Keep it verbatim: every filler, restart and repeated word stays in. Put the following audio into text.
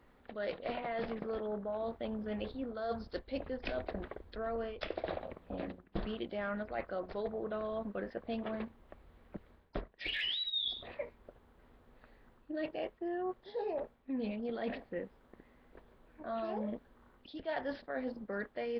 but it has these little ball things in it. He loves to pick this up and throw it and beat it down. It's like a Bobo doll, but it's a penguin. You like that too? Yeah, he likes this. Um, he got this for his birthday,